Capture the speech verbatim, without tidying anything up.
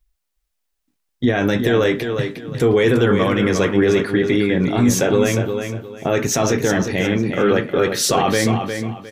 Yeah, and like yeah, they're like they're like the, the way that they're moaning is like really creepy and unsettling. Uh, like it sounds like they're in pain or like or like sobbing.